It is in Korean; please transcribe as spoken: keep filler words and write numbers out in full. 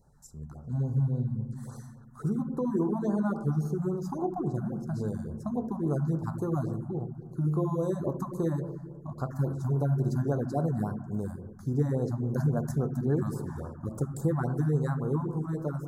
음. 그리고 또 요번에 하나 변수는 선거법이잖아요. 사실 네. 선거법이 완전히 바뀌어가지고 그거에 어떻게 각 정당들이 전략을 짜느냐, 네. 비례 정당 같은 것들을 그렇습니다. 어떻게 만드느냐, 뭐 이런 부분에 따라서